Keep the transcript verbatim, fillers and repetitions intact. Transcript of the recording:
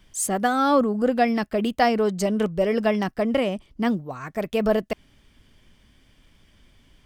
ಸದಾ ಅವ್ರ್ ಉಗುರುಗಳ್ನ ಕಡೀತಾ ಇರೋ ಜನ್ರ ಬೆರಳ್ಗಳ್ನ ಕಂಡ್ರೆ ನಂಗ್ ವಾಕರಿಕೆ ಬರುತ್ತೆ.